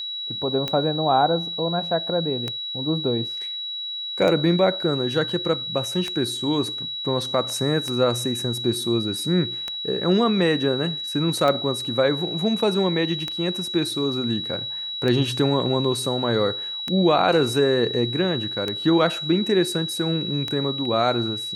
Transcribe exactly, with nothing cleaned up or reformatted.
Que podemos fazer no Aras ou na chácara dele. Um dos dois. Cara, bem bacana. Já que é para bastante pessoas, para umas quatrocentas a seiscentas pessoas assim, é é uma média, né? Você não sabe quantos que vai. V- Vamos fazer uma média de quinhentas pessoas ali, cara, pra gente ter uma, uma noção maior. O Aras é, é grande, cara, que eu acho bem interessante ser um, um tema do Aras, assim.